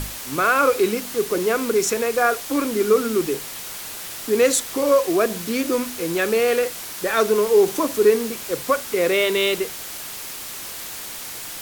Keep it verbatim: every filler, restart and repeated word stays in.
maaro e liɗɗi ko ñamri Sénégal ɓurndi lollude. UNESCO waddi ɗum e ñameele ɗe aduna o fof rendi e poɗɗe reeneede.